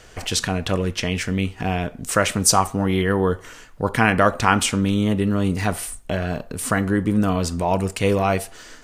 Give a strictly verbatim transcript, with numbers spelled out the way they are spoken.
It just kind of totally changed for me. Uh, freshman, sophomore year were, were kind of dark times for me. I didn't really have uh, a friend group, even though I was involved with K-Life.